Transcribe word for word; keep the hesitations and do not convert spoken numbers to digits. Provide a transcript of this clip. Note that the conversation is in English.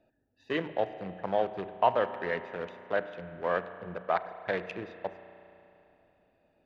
Sim often promoted other creators' fledgling work in the back pages of